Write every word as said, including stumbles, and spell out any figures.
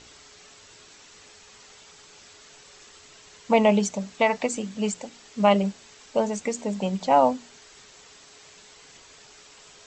Bueno, listo, claro que sí, listo. Vale. Entonces que estés bien, chao.